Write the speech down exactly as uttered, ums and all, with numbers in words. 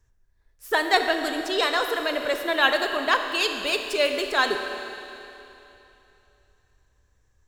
సందర్భం గురించి అనవసరమైన ప్రశ్నలు అడగకుండా కేక్ బేక్ చేయండి చాలు.